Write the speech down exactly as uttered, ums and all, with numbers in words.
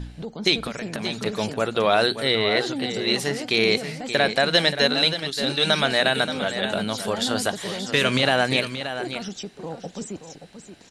Sí, correctamente, concuerdo al eh, eso que tú dices, que tratar de meter la inclusión de una manera natural, ¿verdad? No forzosa. Pero mira, Daniel,